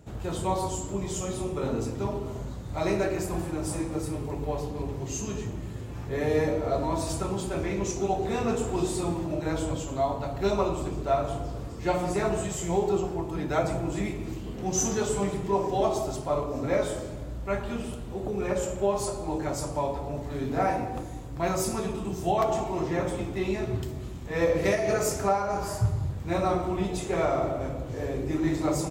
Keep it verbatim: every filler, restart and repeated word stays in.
que as nossas punições são brandas. Então, além da questão financeira que está sendo proposta pelo COSUD, é, nós estamos também nos colocando à disposição do Congresso Nacional, da Câmara dos Deputados. Já fizemos isso em outras oportunidades, inclusive com sugestões de propostas para o Congresso, para que os, o Congresso possa colocar essa pauta como prioridade, mas acima de tudo vote projetos que tenham é, regras claras, né, na política é, de legislação